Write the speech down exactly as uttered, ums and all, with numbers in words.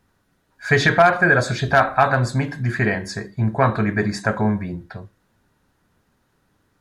Fece parte della Società Adam Smith di Firenze, in quanto liberista convinto.